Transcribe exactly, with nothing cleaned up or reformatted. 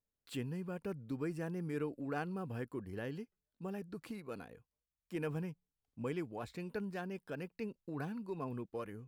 चेन्नईबाट Dubai जाने मेरो उडानमा भएको ढिलाइले मलाई दुःखी बनायो किनभने मैले वासिङ्टन जाने कनेक्टिङ उडान गुमाउनु पर्यो।